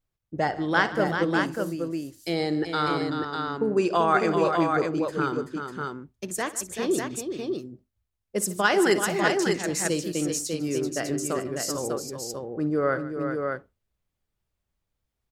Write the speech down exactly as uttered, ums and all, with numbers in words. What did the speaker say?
that lack that of lack belief, of belief in, in um, um, who we are who we and what we will become, will become exacts pain. Exacts pain. It's, it's violent to have teachers say things to you that insult your soul when you're when you're